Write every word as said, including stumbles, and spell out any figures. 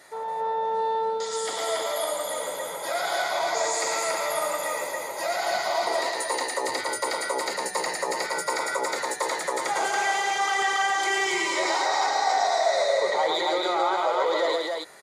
उठाइए दोनों हाथ और हो जाइए।